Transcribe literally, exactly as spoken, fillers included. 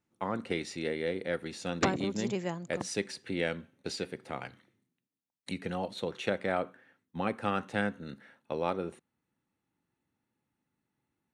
on K C A A every Sunday Пару evening at деревянка. six p m Pacific time. You can also check out my content and a lot of the